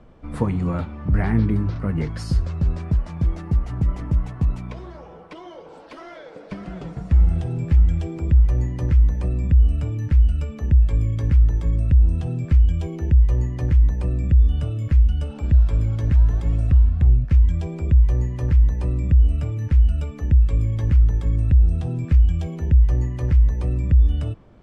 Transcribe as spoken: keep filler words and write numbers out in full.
for your branding projects.